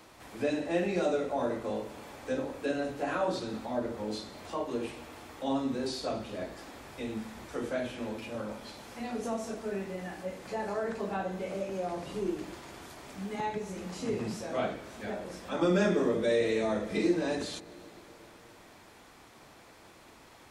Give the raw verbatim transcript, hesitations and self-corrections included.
than any other article, than, than a thousand articles published on this subject in professional journals. And it was also quoted in a, that article got into A A R P magazine too. Mm-hmm. So right. Yeah. That was I'm a member of A A R P, and that's